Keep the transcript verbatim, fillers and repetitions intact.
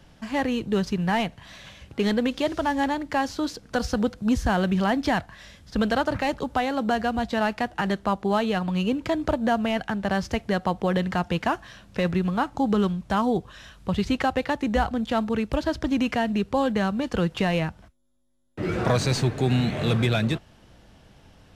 Heri Dosinait. Dengan demikian penanganan kasus tersebut bisa lebih lancar. Sementara terkait upaya lembaga masyarakat adat Papua yang menginginkan perdamaian antara Sekda Papua dan K P K, Febri mengaku belum tahu. Posisi K P K tidak mencampuri proses penyidikan di Polda Metro Jaya. Proses hukum lebih lanjut